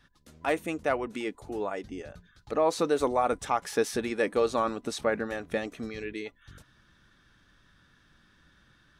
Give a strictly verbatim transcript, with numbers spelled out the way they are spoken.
I think that would be a cool idea. But also there's a lot of toxicity that goes on with the Spider-Man fan community.